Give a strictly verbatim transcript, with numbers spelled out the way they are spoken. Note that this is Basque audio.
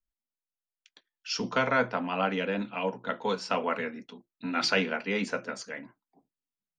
Sukarra eta malariaren aurkako ezaugarriak ditu, nasaigarria izateaz gain.